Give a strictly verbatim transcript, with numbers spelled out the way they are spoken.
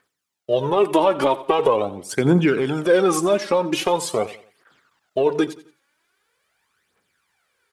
Onlar daha gaddar davrandı. Senin diyor elinde en azından şu an bir şans var. Oradaki